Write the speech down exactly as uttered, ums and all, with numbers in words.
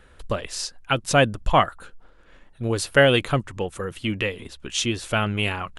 place outside the park and was fairly comfortable for a few days, but she has found me out.